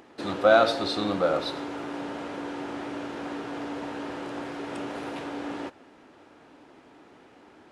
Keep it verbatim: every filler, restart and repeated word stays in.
The fastest and the best.